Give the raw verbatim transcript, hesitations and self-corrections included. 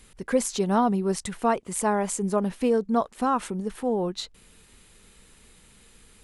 The Christian army was to fight the Saracens on a field not far from the forge.